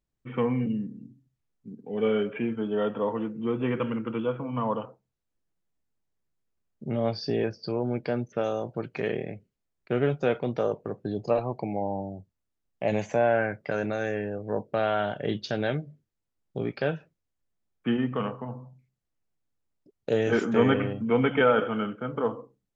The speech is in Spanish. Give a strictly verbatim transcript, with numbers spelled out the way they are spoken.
Son horas de, sí, de llegar al trabajo. Yo, yo llegué también, pero ya son una hora. No, sí, estuvo muy cansado porque creo que no te había contado, pero pues yo trabajo como en esta cadena de ropa H and M, ¿ubicas? Sí, conozco. Eh, ¿dónde, Este, dónde queda eso? ¿En el centro?